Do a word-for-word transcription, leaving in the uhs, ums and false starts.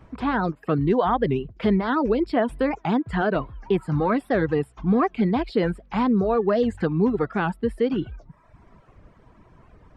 Towns from New Albany, Canal, Winchester, and Tuttle. It's more service, more connections, and more ways to move across the city.